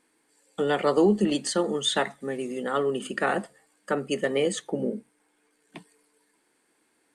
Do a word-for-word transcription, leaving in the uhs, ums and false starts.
El narrador utilitza un sard meridional unificat, campidanès comú.